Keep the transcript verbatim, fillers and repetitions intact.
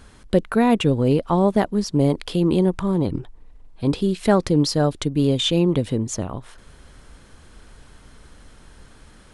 But gradually all that was meant came in upon him, and he felt himself to be ashamed of himself.